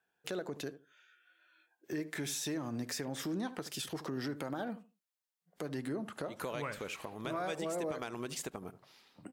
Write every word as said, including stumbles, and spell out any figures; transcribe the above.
qu'elle à côté. Et que c'est un excellent souvenir parce qu'il se trouve que le jeu est pas mal. Pas dégueu en tout cas. Il est correct, ouais. ouais je crois. On m'a, ouais, on m'a dit ouais, que c'était ouais. pas mal. On m'a dit que c'était pas mal.